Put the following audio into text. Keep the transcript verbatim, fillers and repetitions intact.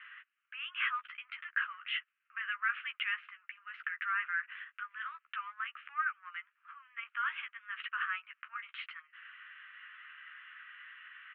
Being helped into the coach by the roughly dressed and bewhiskered driver, the little doll-like foreign woman whom they thought had been left behind at Portageton.